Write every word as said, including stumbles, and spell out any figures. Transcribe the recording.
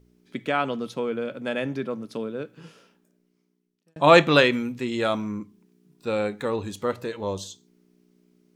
began on the toilet and then ended on the toilet. I blame the um the girl whose birthday it was.